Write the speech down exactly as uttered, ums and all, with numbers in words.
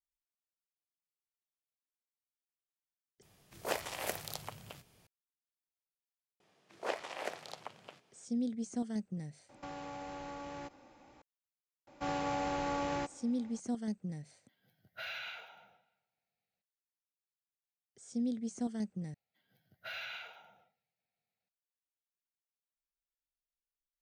six mille huit cent vingt-neuf. six mille huit cent vingt-neuf. six mille huit cent vingt-neuf.